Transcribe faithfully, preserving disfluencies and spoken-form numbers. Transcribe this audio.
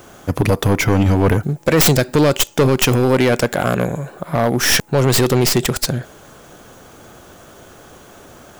podľa toho, čo oni hovoria. Presne tak, podľa toho, čo hovoria, tak áno. A už môžeme si o tom myslieť, čo chceme.